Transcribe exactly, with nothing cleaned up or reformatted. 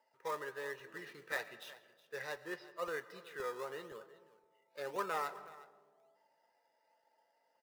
Department of Energy briefing package that had this other Detroit run into it. And we're not